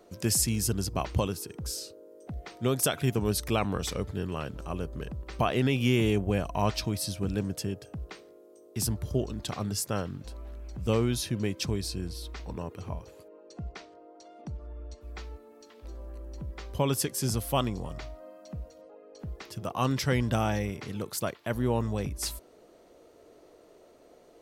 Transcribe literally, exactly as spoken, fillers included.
this season is about politics. Not exactly the most glamorous opening line, I'll admit. But in a year where our choices were limited, it's important to understand those who made choices on our behalf. Politics is a funny one. To the untrained eye, it looks like everyone waits